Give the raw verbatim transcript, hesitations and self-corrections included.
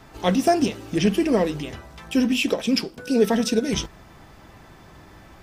而第三点也是最重要的一点，就是必须搞清楚定位发射器的位置。